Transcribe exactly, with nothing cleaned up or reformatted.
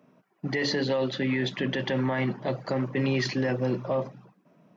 This is also used to determine a company's level of